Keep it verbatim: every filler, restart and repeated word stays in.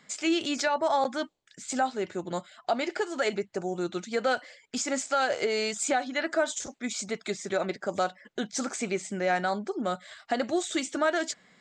mesleği icabı aldığı silahla yapıyor bunu. Amerika'da da elbette bu oluyordur. Ya da işte mesela e, siyahilere karşı çok büyük şiddet gösteriyor Amerikalılar. Irkçılık seviyesinde yani, anladın mı? Hani bu suistimali